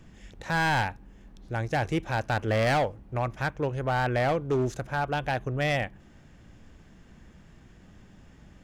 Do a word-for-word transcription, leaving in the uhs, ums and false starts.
ถ้าหลังจากที่ผ่าตัดแล้วนอนพักโรงพยาบาลแล้วดูสภาพร่างกายคุณแม่